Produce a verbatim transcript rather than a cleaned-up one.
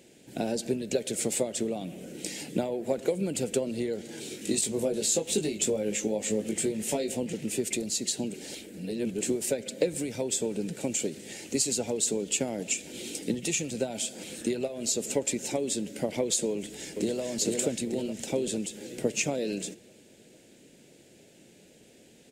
uh, has been neglected for far too long. Now, what government have done here is to provide a subsidy to Irish Water of between five hundred fifty and six hundred million to affect every household in the country. This is a household charge. In addition to that, the allowance of thirty thousand per household, the allowance of twenty-one thousand per child.